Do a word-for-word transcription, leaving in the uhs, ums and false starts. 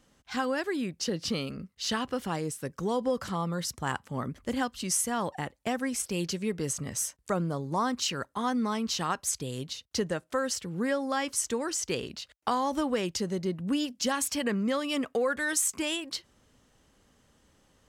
However you cha-ching, Shopify is the global commerce platform that helps you sell at every stage of your business. From the launch your online shop stage to the first real-life store stage, all the way to the did we just hit a million orders stage.